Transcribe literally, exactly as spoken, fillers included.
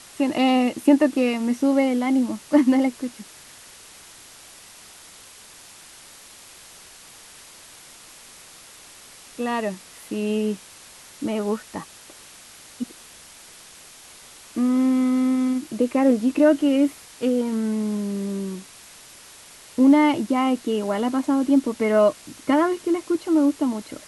Sien- eh, siento que me sube el ánimo cuando la escucho. Claro, sí, me gusta. Mm, de Karol G creo que es em, una ya que igual ha pasado tiempo, pero cada vez que la escucho me gusta mucho.